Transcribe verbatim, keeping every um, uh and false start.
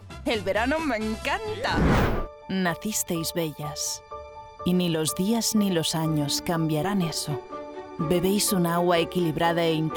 El verano me encanta. Nacisteis bellas. Y ni los días ni los años cambiarán eso. Bebéis un agua equilibrada e